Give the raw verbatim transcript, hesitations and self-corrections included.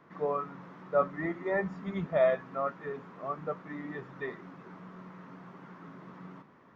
recalled the brilliance he had noticed on the previous day.